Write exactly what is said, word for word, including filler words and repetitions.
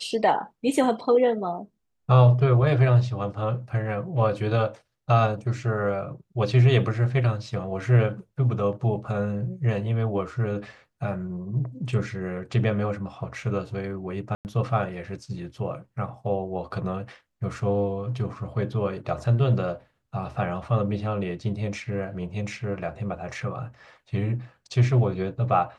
是的，你喜欢烹饪吗？哦，对，我也非常喜欢烹烹饪。我觉得，啊，就是我其实也不是非常喜欢，我是不不得不烹饪，因为我是，嗯，就是这边没有什么好吃的，所以我一般做饭也是自己做。然后我可能有时候就是会做两三顿的啊饭，然后放到冰箱里，今天吃，明天吃，两天把它吃完。其实，其实我觉得吧。